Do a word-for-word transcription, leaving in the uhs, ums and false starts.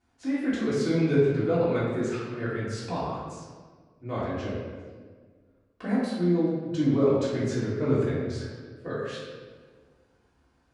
safer to assume that the development is higher in spots, not in general. Perhaps we'll do well to consider other things first.